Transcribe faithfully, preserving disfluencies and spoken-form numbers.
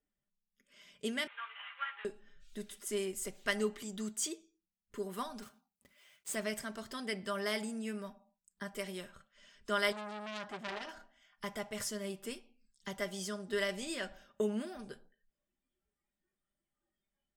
Et même dans le choix de, de toute ces, cette panoplie d'outils pour vendre, ça va être important d'être dans l'alignement intérieur, dans l'alignement à tes valeurs, à ta personnalité, à ta vision de la vie, au monde.